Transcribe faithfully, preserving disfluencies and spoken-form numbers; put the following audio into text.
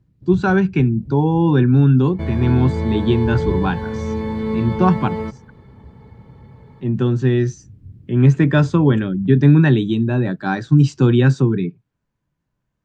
Tú sabes que en todo el mundo tenemos leyendas urbanas, en todas partes. Entonces, en este caso, bueno, yo tengo una leyenda de acá, es una historia sobre